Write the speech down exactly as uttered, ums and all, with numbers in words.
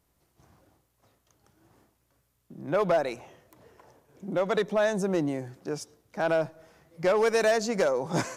Nobody. Nobody plans a menu. Just kind of go with it as you go.